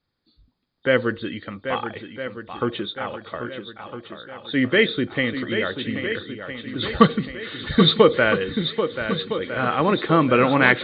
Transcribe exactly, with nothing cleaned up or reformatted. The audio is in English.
beverage that you can buy, that you beverage, can purchase a la carte. So you're basically paying for E R T. Is what that is. Is what that is. Like, uh, I want to come, but I don't want to actually